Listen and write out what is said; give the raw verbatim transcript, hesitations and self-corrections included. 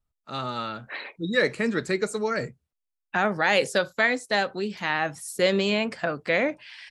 Uh, yeah, Kendra, take us away. All right. So first up, we have Simeon Coker.